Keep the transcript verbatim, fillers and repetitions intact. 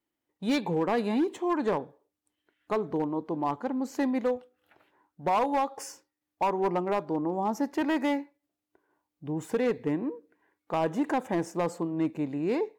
ये घोड़ा यहीं छोड़ जाओ, कल दोनों तुम आकर मुझसे मिलो। बाऊ अक्स और वो लंगड़ा दोनों वहां से चले गए। दूसरे दिन काजी का फैसला सुनने के लिए